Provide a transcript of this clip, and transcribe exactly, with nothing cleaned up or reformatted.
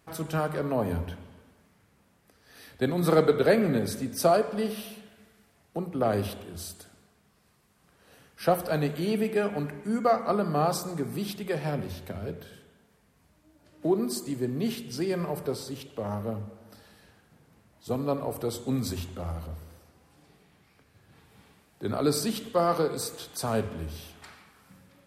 zu Tag erneuert. Denn unsere Bedrängnis, die zeitlich und leicht ist, schafft eine ewige und über alle Maßen gewichtige Herrlichkeit, uns, die wir nicht sehen auf das Sichtbare, sondern auf das Unsichtbare. Denn alles Sichtbare ist zeitlich,